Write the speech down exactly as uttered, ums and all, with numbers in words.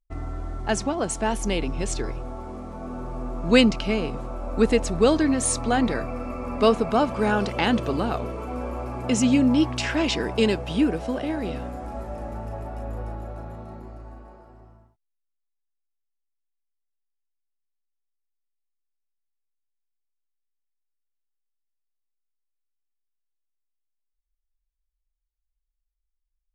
as well as fascinating history. Wind Cave, with its wilderness splendor, both above ground and below, is a unique treasure in a beautiful area.